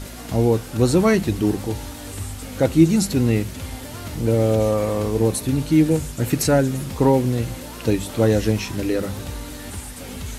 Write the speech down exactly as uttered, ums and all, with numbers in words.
Вот, вызываете дурку, как единственные э, родственники его, официальные, кровные, то есть твоя женщина Лера.